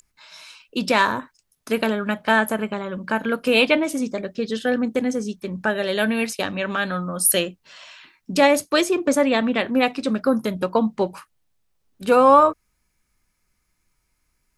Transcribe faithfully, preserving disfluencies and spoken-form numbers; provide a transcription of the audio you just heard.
Y ya, regalarle una casa, regalarle un carro, lo que ella necesita, lo que ellos realmente necesiten, pagarle la universidad a mi hermano, no sé. Ya después sí empezaría a mirar, mira que yo me contento con poco. Yo